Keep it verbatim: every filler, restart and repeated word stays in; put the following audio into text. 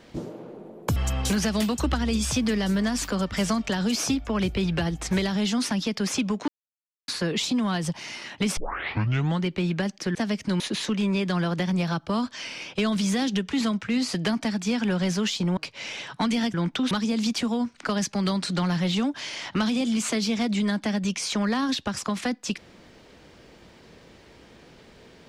Nous avons beaucoup parlé ici de la menace que représente la Russie pour les pays baltes, mais la région s'inquiète aussi beaucoup chinoise. Les gouvernements des pays baltes avec nous souligné dans leur dernier rapport et envisagent de plus en plus d'interdire le réseau chinois. En direct, l'ont tous. Marielle Vituro, correspondante dans la région. Marielle, il s'agirait d'une interdiction large parce qu'en fait,